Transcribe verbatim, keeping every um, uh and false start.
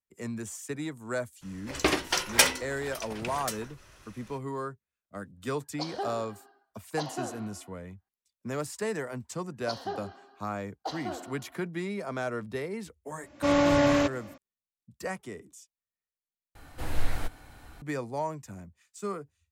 in this city of refuge, this area allotted for people who are, are guilty of offenses in this way. And they must stay there until the death of the high priest, which could be a matter of days or it could be a matter of decades. It could be a long time. So